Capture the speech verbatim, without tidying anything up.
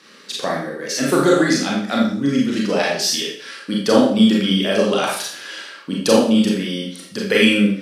It's primary race. And for good reason. I'm, I'm really, really glad to see it. We don't need to be, as a left, we don't need to be debating